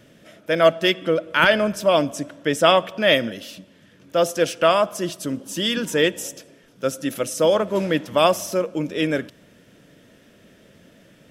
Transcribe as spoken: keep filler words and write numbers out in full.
Denn Artikel einundzwanzig besagt nämlich, dass der Staat sich zum Ziel setzt, dass die Versorgung mit Wasser und Energie